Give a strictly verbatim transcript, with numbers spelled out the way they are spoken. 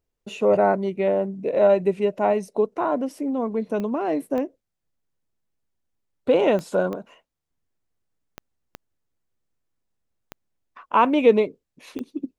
Chorar, amiga, eh, devia estar esgotada, assim, não aguentando mais, né? Pensa. Amiga, nem.